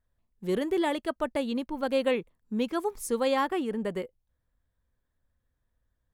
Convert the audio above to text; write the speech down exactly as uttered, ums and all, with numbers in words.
விருந்தில் அளிக்கப்பட்ட இனிப்பு வகைகள் மிகவும் சுவையாக இருந்தது